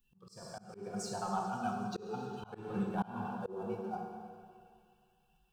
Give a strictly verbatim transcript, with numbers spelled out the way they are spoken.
mempersiapkan pernikahan secara matang dan menjelang hari pernikahan mempelai wanita.